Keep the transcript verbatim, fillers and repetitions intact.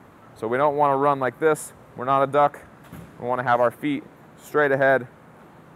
So we don't want to run like this. We're not a duck. We want to have our feet straight ahead,